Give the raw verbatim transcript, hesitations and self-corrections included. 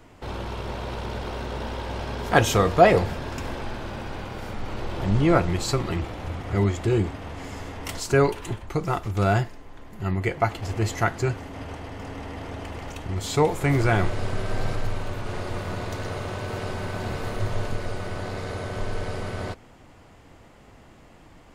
I just saw a bale. I knew I'd missed something. I always do. Still, we'll put that there, and we'll get back into this tractor, and we'll sort things out.